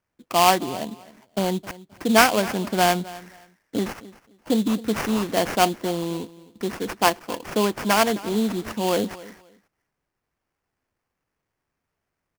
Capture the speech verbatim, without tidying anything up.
guardian, and to not listen to them is can be perceived as something disrespectful. So it's not an easy choice